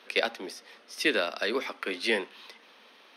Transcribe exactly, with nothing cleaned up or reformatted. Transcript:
kii ATMIS sida ay u xaqiijiyeen